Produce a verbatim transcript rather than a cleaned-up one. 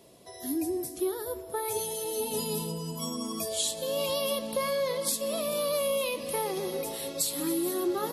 शीतल शीतल छाया